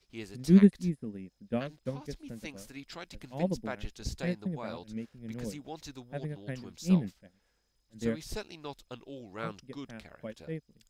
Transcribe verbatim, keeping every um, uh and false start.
He is attacked. Do this easily. The dogs and don't part get of me thinks that he tried to convince Badger to stay in the wild because he wanted the warden all to himself. So he's certainly not an all-round good character.